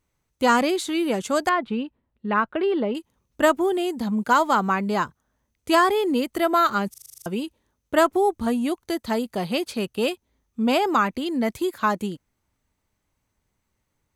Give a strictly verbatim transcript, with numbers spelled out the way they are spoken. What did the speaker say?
ત્યારે શ્રી યશોદાજી લાકડી લઈ પ્રભુને ધમકાવવા માંડ્યાં, ત્યારે નેત્રમાં આંસુ આવી પ્રભુ ભયયુક્ત થઈ કહે છે કે, મેં માટી નથી ખાધી.